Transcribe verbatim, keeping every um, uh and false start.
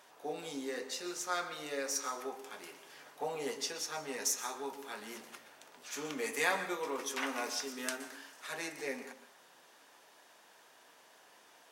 공이 칠삼이 사구팔일 공이 칠삼이 사구팔일 주 매대항벽으로 주문하시면 할인된